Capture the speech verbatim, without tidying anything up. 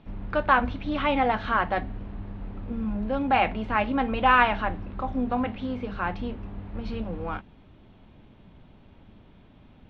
ก็ตามที่พี่ให้นั่นแหละค่ะแต่เรื่องแบบดีไซน์ที่มันไม่ได้อะค่ะก็คงต้องเป็นพี่สิคะที่ไม่ใช่หนูอะ